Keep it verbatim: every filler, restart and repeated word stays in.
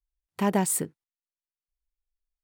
正す。